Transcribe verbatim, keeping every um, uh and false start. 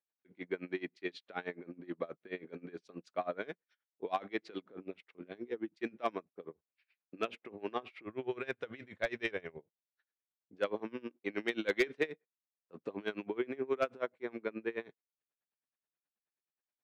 की गंदी चेष्टाएं, गंदी बातें, गंदे संस्कार हैं, वो आगे चलकर नष्ट हो जाएंगे। अभी चिंता मत करो, नष्ट होना शुरू हो रहे हैं तभी दिखाई दे रहे हैं वो। जब हम इनमें लगे थे तब तो हमें अनुभव ही नहीं हो रहा था कि हम गंदे हैं।